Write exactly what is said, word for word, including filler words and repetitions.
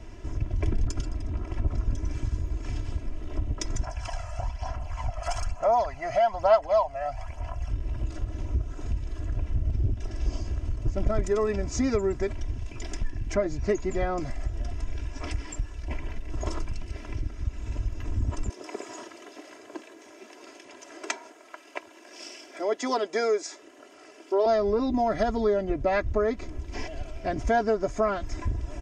Oh, you handled that well, man. Sometimes you don't even see the root that tries to take you down. And what you want to do is rely a little more heavily on your back brake and feather the front.